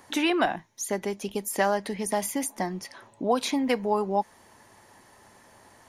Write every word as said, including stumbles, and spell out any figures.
"Dreamer," said the ticket seller to his assistant, watching the boy walk.